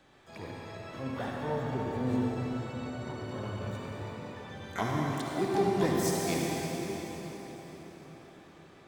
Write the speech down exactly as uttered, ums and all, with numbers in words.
Armed with the best in